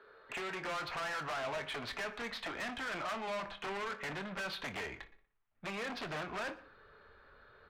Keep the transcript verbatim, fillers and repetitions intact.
Security guards hired by election skeptics to enter an unlocked door and investigate. The incident led